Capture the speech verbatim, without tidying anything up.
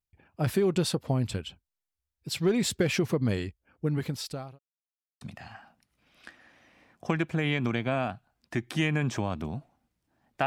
I feel disappointed. It's really special for me when we can start. 콜드플레이의 노래가 듣기에는 좋아도